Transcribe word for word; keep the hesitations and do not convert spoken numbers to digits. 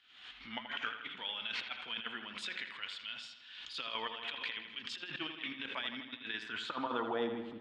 March or April, and at that point everyone's sick of Christmas. So we're like, okay, instead of doing it if I mean it, is there some other way we can